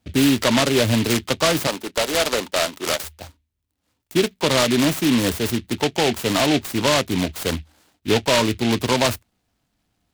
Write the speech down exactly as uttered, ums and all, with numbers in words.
piika Maria-Henriikka Kaisan tytär Järvenpään kylästä. Kirkkoraadin esimies esitti kokouksen aluksi vaatimuksen, joka oli tullut rovasti